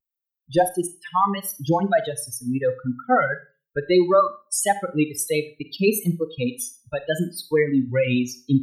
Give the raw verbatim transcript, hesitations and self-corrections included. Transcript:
Justice Thomas, joined by Justice Alito, concurred, but they wrote separately to state that the case implicates but doesn't squarely raise